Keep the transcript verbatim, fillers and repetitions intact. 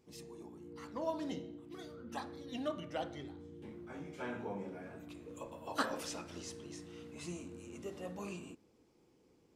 Mister Boyowe. No, I mean, it not be drug dealer. Are you trying to call me a liar? Okay. Oh, officer, please, please. You see, the, the boy.